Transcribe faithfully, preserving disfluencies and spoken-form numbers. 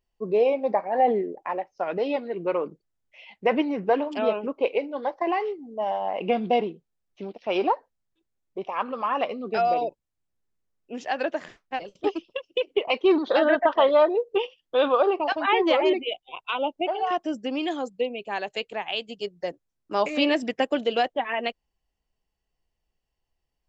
جامد على ال... على السعوديه من الجراد. ده بالنسبه لهم اه. بياكلوه كانه مثلا آه، جمبري. انت متخيله؟ بيتعاملوا معاه على انه اه، جمبري. مش قادرة اتخيل. اكيد مش مش قادرة قادره اتخيل. تخيلي. انا بقول لك، طب عشان كده عادي بقول عادي، لك. على فكرة اه. هتصدميني هصدمك، على فكرة عادي جدا. ما هو في ايه. ناس بتاكل دلوقتي عناكب